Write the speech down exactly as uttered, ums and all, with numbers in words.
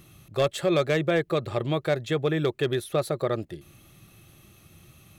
ଗଛ ଲଗାଇବା ଏକ ଧର୍ମକାର୍ଯ୍ୟ ବୋଲି ଲୋକେ ବିଶ୍ୱାସ କରନ୍ତି ।